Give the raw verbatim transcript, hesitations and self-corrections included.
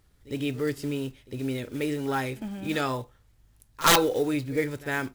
They gave birth to me. They gave me an amazing life. Mm-hmm. You know, I will always be grateful to them.